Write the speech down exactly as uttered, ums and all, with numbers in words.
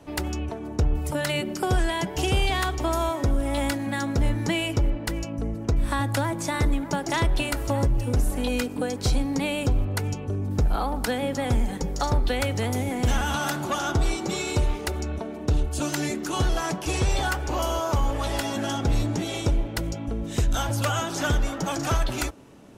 Tulikula kiapo wewe na mimi, hatuachani mpaka kifo tusikwe chini. Oh baby, oh baby, nakuamini. Tulikula kiapo wewe na mimi, hatuachani mpaka kifo.